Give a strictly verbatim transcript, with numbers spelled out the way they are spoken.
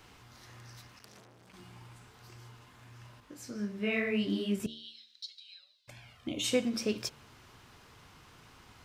This was very easy to do, and it shouldn't take too